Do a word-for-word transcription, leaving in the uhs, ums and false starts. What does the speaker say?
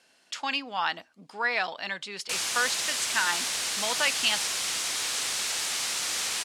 twenty-one, Grail introduced a first-of-its-kind multi-cancel